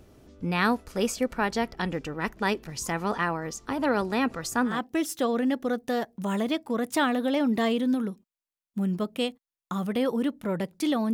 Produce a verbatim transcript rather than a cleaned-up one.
Now place your project under direct light for several hours, either a lamp or sunlight. Apple സ്റ്റോറിന് പുറത്ത് വളരെ കുറച്ച് ആളുകളെ ഉണ്ടായിരുന്നുള്ളൂ. മുൻപൊക്കെ അവിടെ ഒരു പ്രൊഡക്റ്റ് ലോഞ്ച്